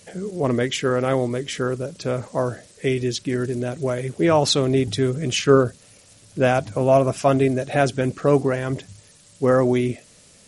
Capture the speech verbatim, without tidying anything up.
want to make sure, and I will make sure, that uh, our aid is geared in that way. We also need to ensure that a lot of the funding that has been programmed, where we